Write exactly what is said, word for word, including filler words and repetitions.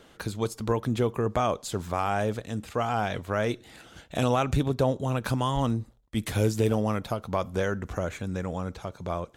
Because what's the Broken Joker about? Survive and thrive, right? And a lot of people don't want to come on because they don't want to talk about their depression. They don't want to talk about